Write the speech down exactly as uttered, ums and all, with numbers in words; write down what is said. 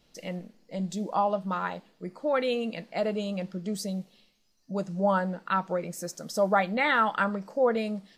and, and do all of my recording and editing and producing with one operating system. So right now I'm recording